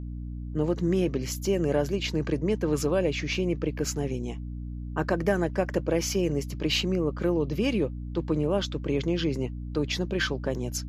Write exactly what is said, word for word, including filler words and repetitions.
Но вот мебель, стены и различные предметы вызывали ощущение прикосновения. А когда она как-то по рассеянности прищемила крыло дверью, то поняла, что прежней жизни точно пришел конец.